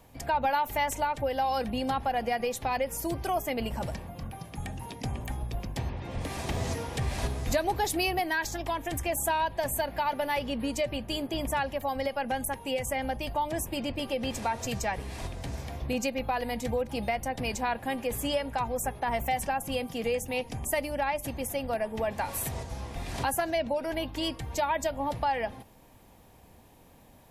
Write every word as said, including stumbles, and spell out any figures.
का बड़ा फैसला, कोयला और बीमा पर अध्यादेश पारित, सूत्रों से मिली खबर। जम्मू कश्मीर में नेशनल कॉन्फ्रेंस के साथ सरकार बनाएगी बीजेपी, तीन तीन साल के फॉर्मूले पर बन सकती है सहमति, कांग्रेस पीडीपी के बीच बातचीत जारी। बीजेपी पार्लियामेंट्री बोर्ड की बैठक में झारखंड के सीएम का हो सकता है फैसला, सीएम की रेस में सरयू राय, सीपी सिंह और रघुवर दास। असम में बोडो ने की चार जगहों पर